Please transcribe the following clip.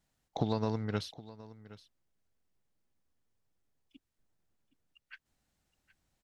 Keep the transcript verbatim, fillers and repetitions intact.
Kullanalım biraz. Kullanalım biraz.